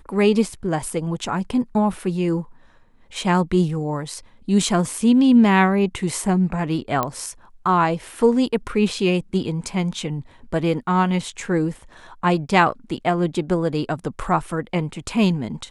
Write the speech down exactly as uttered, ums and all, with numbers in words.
greatest blessing which I can offer you shall be yours. You shall see me married to somebody else. I fully appreciate the intention, but in honest truth, I doubt the eligibility of the proffered entertainment.